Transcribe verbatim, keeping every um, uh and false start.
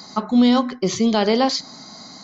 emakumeok ezin garela sentitu.